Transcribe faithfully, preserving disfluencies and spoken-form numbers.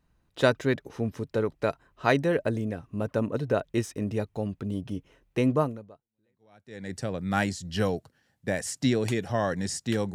ꯆꯥꯇ꯭ꯔꯦꯠ ꯍꯨꯝꯐꯨ ꯇꯔꯨꯛꯇ ꯍꯥꯏꯗꯔ ꯑꯂꯤꯅ ꯃꯇꯝ ꯑꯗꯨꯗ ꯏꯁꯠ ꯏꯟꯗꯤꯌꯥ ꯀꯣꯝꯄꯅꯤꯒꯤ ꯇꯦꯡꯕꯥꯡꯅꯕ